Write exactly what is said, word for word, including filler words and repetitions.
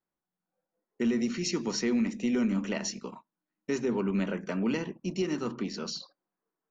El edificio posee un estilo neoclásico, es de volumen rectangular y tiene dos pisos.